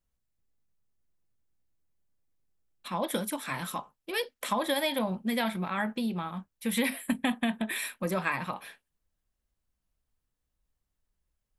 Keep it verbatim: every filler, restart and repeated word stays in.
陶喆就还好，因为陶喆那种那叫什么 R B 吗？就是我就还好。